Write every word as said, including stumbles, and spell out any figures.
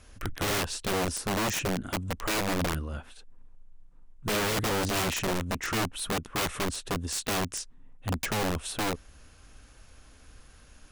progressed in the solution of the problem I left. The organization of the troops with reference to the states and turn-offs